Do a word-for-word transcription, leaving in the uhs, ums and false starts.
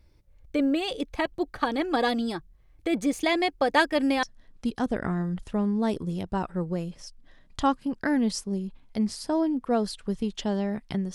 ते में इत्थै भुक्खा नै मरा नी आं ते जिसलै में पता करने आ..." The other arm thrown lightly about her waist, talking earnestly and so engrossed with each other and the